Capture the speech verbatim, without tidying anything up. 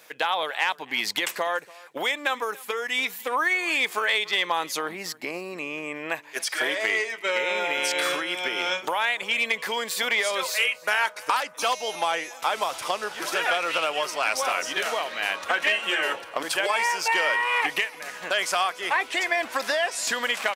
dollar Applebee's gift card. Win number thirty-three for A J Mansour. He's gaining. It's creepy. Gaining. It's creepy. Bryant Heating and Cooling Studios. Still eight back. I doubled my. I'm one hundred percent better than I was last time. You did well, man. I beat you. I'm twice as good. You're getting there. Thanks, Hockey. I came in for this. Too many cups.